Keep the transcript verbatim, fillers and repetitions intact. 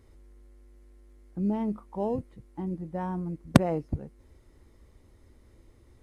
A mink coat and a diamond bracelet.